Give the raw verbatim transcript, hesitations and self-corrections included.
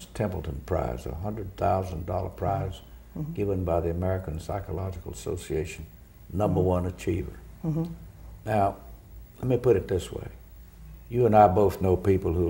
Templeton Prize, a hundred thousand dollar prize mm-hmm. given by the American Psychological Association, number mm-hmm. one achiever. Mm-hmm. Now, let me put it this way. You and I both know people who